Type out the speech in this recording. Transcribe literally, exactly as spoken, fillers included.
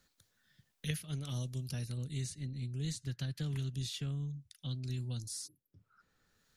If an album title is in English, the title will be shown only once.